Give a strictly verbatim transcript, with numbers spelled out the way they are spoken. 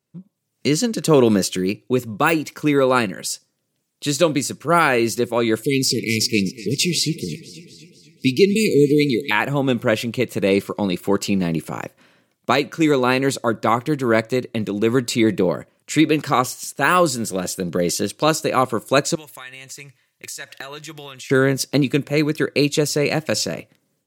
isn't a total mystery with Bite clear aligners. Just don't be surprised if all your friends start asking, what's your secret? Begin by ordering your at-home impression kit today for only fourteen ninety-five dollars. Bite clear aligners are doctor-directed and delivered to your door. Treatment costs thousands less than braces, plus they offer flexible financing, accept eligible insurance, and you can pay with your H S A F S A.